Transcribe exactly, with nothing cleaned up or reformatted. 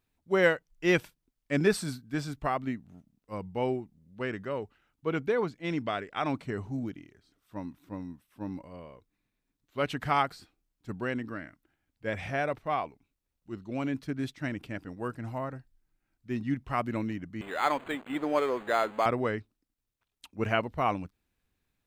where if and this is this is probably a bold way to go, but if there was anybody, I don't care who it is, from from from uh, Fletcher Cox to Brandon Graham, that had a problem with going into this training camp and working harder, then you probably don't need to be here. I don't think either one of those guys, by the way, would have a problem with it.